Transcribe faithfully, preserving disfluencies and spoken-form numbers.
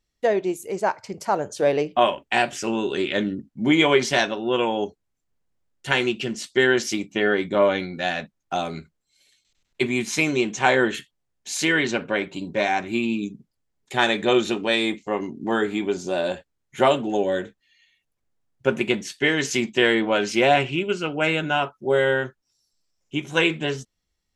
showed his, his acting talents, really. Oh, absolutely. And we always had a little tiny conspiracy theory going that um, if you've seen the entire series of Breaking Bad, he kind of goes away from where he was a drug lord. But the conspiracy theory was, yeah, he was away enough where he played this